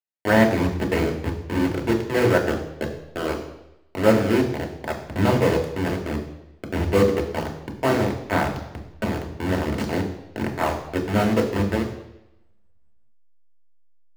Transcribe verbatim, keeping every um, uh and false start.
Ranking today is the history record that the revolution of a number of nations have been focused on the final task and management and how it's none but